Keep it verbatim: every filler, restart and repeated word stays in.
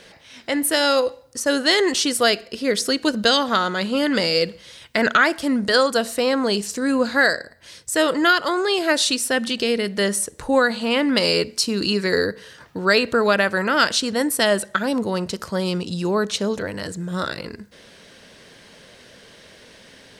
And so so then she's like, here, sleep with Bilhah, my handmaid, and I can build a family through her. So not only has she subjugated this poor handmaid to either rape or whatever not, she then says, I'm going to claim your children as mine.